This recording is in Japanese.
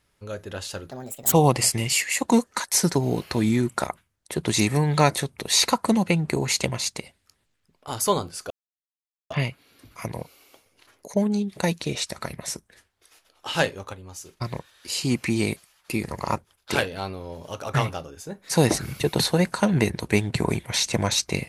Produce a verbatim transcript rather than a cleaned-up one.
考えてらっしゃると思うんですけど。そうですね。就職活動というか、ちょっと自分がちょっと資格の勉強をしてまして。あ、そうなんですか。はい。あの、公認会計士ってわかります？はい、わかります。あの、シーピーエー っていうのがあって。はい、あの、アカウンタントですね。そうですね。ちょっとそれ関連の勉強を今してまして。